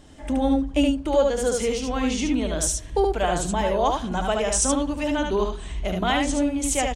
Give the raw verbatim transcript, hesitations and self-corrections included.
atuam em todas as regiões de Minas. O prazo maior na avaliação do governador é mais uma iniciativa